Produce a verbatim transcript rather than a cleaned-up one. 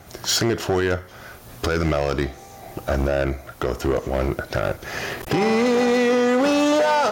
sing it for you, play the melody, and then go through it one at a time. Here we are,